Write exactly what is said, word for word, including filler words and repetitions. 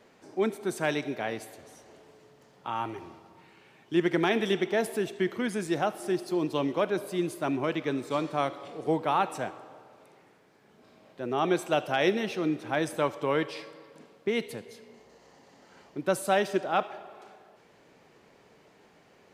und des Heiligen Geistes. Amen. Liebe Gemeinde, liebe Gäste, ich begrüße Sie herzlich zu unserem Gottesdienst am heutigen Sonntag Rogate. Der Name ist lateinisch und heißt auf Deutsch betet. Und das zeichnet ab,